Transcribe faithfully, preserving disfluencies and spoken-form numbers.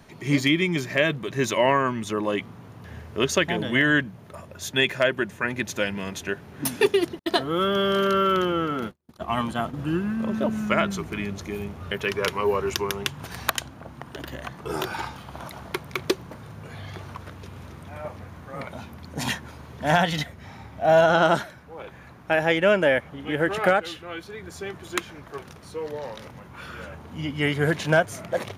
He's eating his head, but his arms are like, it looks like Kinda. a weird snake hybrid Frankenstein monster. uh, the arms out. Look how fat Sophidian's getting. Here, take that. My water's boiling. Okay. How'd you? Uh. What? How, how you doing there? You, you hurt crotch. your crotch? No, I was sitting in the same position for so long. Like, yeah. you, you you hurt your nuts?